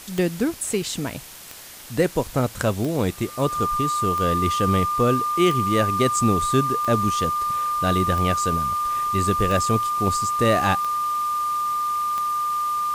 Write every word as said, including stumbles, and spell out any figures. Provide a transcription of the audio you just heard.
de deux de ces chemins. D'importants travaux ont été entrepris sur les chemins Paul et Rivière-Gatineau-Sud à Bouchette dans les dernières semaines. Les opérations qui consistaient à